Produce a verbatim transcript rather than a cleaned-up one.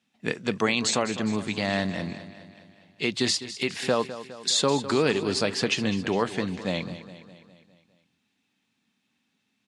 the, the brain started to move again, and it just, it felt so good. It was like such an endorphin thing.